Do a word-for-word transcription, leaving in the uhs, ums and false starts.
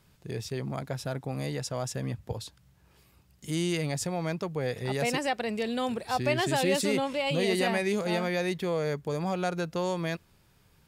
Yo decía, yo me voy a casar con ella, esa va a ser mi esposa. Y en ese momento, pues ella... Apenas se, se aprendió el nombre, sí, apenas sí, sabía sí, su sí. nombre ahí. No, y ella, o sea, me dijo, ah. ella me había dicho, eh, podemos hablar de todo menos